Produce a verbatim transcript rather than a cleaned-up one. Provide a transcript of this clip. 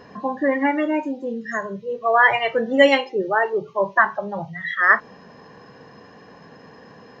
คงคืนให้ไม่ได้จริงๆค่ะคุณพี่เพราะว่ายังไงคุณพี่ก็ยังถือว่าอยู่ครบตามกำหนดนะคะ